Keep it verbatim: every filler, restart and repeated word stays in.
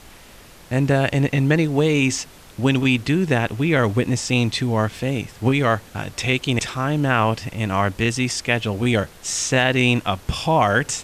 And uh, in, in many ways, when we do that, we are witnessing to our faith. We are uh, taking time out in our busy schedule. We are setting apart